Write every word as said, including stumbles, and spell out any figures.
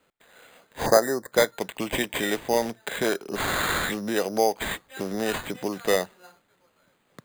салют как подключить телефон к sberbox вместо пульта